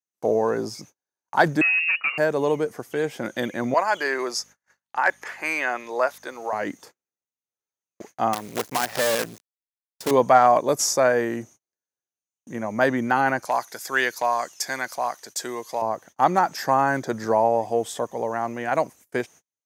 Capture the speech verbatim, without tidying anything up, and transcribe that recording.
for is I do head a little bit for fish, and, and, and what I do is I pan left and right um, with my head to about, let's say, you know, maybe nine o'clock to three o'clock, ten o'clock to two o'clock. I'm not trying to draw a whole circle around me. I don't fish